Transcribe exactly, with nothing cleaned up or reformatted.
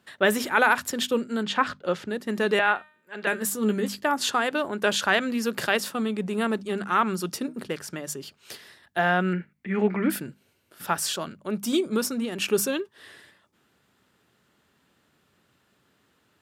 weil sich alle achtzehn Stunden ein Schacht öffnet, hinter der, dann ist so eine Milchglasscheibe und da schreiben die so kreisförmige Dinger mit ihren Armen, so Tintenklecksmäßig. Ähm, Hieroglyphen, fast schon. Und die müssen die entschlüsseln.